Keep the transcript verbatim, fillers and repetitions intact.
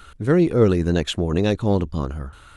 Very early the next morning I called upon her.